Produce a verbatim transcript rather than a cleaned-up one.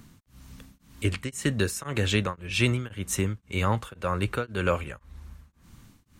Il décide de s'engager dans le génie maritime et entre dans l'École de Lorient.